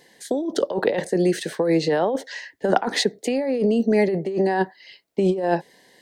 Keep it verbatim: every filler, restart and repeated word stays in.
voelt ook echt de liefde voor jezelf, dan accepteer je niet meer de dingen die je